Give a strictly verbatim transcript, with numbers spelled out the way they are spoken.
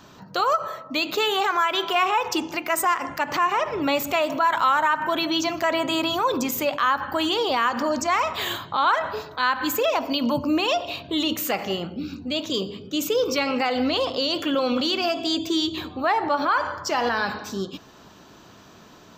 तो देखिए ये हमारी क्या है, चित्रकथा कथा है। मैं इसका एक बार और आपको रिवीजन कर दे रही हूँ जिससे आपको ये याद हो जाए और आप इसे अपनी बुक में लिख सकें। देखिए, किसी जंगल में एक लोमड़ी रहती थी, वह बहुत चालाक थी।